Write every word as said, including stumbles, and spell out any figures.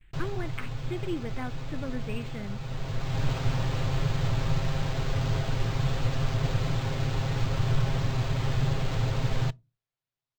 Oh, an activity without civilization.